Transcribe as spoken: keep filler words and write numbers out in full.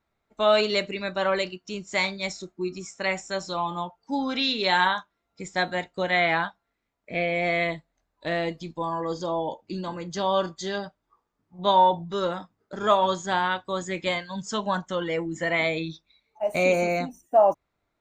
Poi le prime parole che ti insegna e su cui ti stressa sono Corea, che sta per Corea, e, eh, tipo, non lo so, il nome George, Bob, Rosa, cose che non so quanto le userei. Eh sì, sì, E sì, so.